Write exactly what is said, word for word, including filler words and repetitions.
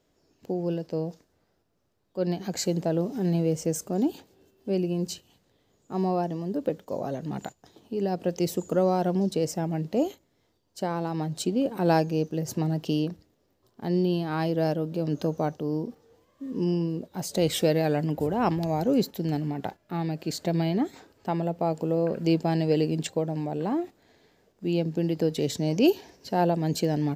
పువ్వులతో కొన్ని అక్షింతలు అన్నీ వేసేసుకొని వెలిగించి అమ్మవారి ముందు పెట్టుకోవాలన్నమాట. ఇలా ప్రతి శుక్రవారము చేశామంటే చాలా మంచిది. అలాగే ప్లస్ మనకి అన్ని ఆయురారోగ్యంతో పాటు అష్టైశ్వర్యాలను కూడా అమ్మవారు ఇస్తుందన్నమాట. ఆమెకి ఇష్టమైన తమలపాకులో దీపాన్ని వెలిగించుకోవడం వల్ల బియ్యం పిండితో చేసినది చాలా మంచిదన్నమాట.